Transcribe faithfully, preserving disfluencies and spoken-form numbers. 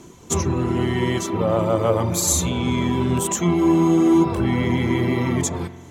Street lamp seems to beat